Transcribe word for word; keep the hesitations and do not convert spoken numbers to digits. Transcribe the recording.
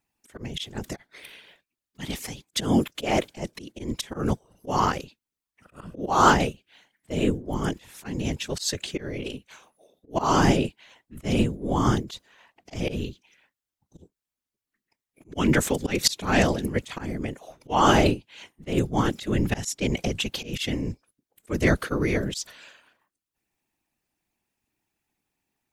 information out there. But if they don't get at the internal why, why they want financial security, why they want a wonderful lifestyle in retirement, why they want to invest in education for their careers,